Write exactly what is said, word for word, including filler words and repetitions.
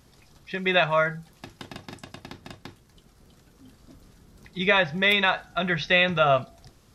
Shouldn't be that hard. You guys may not understand the